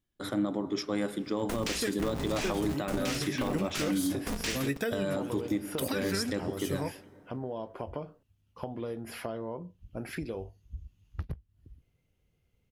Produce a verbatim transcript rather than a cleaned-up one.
دخلنا برضو شوية في الجافا، بس Chef, دلوقتي بقى chef, حولت على سي شارب donc عشان dans les tailles, آه، دوت نت Très آه، jeune, ستاك وكده. chef. Hammoa proper, Comblain Fyron, and Philo.